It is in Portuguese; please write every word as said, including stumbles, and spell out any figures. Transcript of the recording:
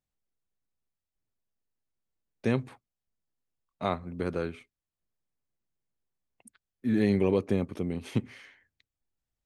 Tempo? Ah, liberdade. E engloba tempo também.